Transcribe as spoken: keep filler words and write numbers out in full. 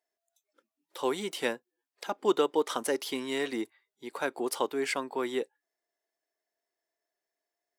头一天，他不得不躺在田野里一块谷草堆上过夜。